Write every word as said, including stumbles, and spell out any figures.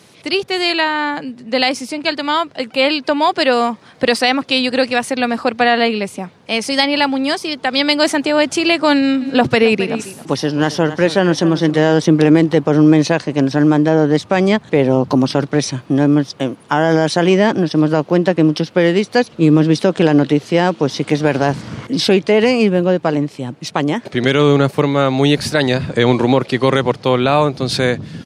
Triste de la de la decisión que él tomó, que él tomó, pero pero sabemos que yo creo que va a ser lo mejor para la iglesia. Eh, soy Daniela Muñoz y también vengo de Santiago de Chile con los peregrinos. Pues es una sorpresa, nos hemos enterado simplemente por un mensaje que nos han mandado de España, pero como sorpresa. No hemos, eh, ahora a la salida nos hemos dado cuenta que hay muchos periodistas y hemos visto que la noticia pues sí que es verdad. Soy Tere y vengo de Palencia, España. Primero, de una forma muy extraña, es un rumor que corre por todos lados, entonces